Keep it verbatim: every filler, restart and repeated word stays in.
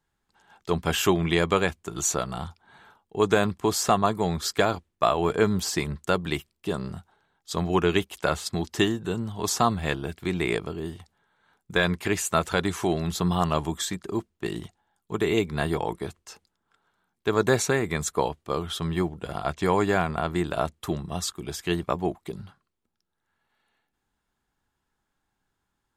De personliga berättelserna och den på samma gång skarpa och ömsinta blicken som borde riktas mot tiden och samhället vi lever i, den kristna tradition som han har vuxit upp i och det egna jaget. Det var dessa egenskaper som gjorde att jag gärna ville att Thomas skulle skriva boken.